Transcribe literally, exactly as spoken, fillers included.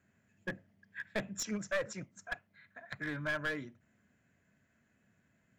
精彩精彩 ，Remember it。